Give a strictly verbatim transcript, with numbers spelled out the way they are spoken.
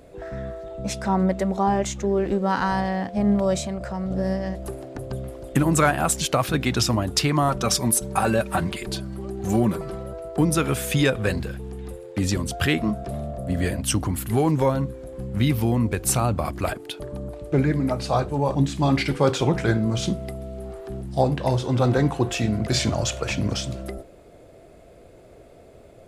Ich komme mit dem Rollstuhl überall hin, wo ich hinkommen will. In unserer ersten Staffel geht es um ein Thema, das uns alle angeht. Wohnen. Unsere vier Wände. Wie sie uns prägen, wie wir in Zukunft wohnen wollen, wie Wohnen bezahlbar bleibt. Wir leben in einer Zeit, wo wir uns mal ein Stück weit zurücklehnen müssen und aus unseren Denkroutinen ein bisschen ausbrechen müssen.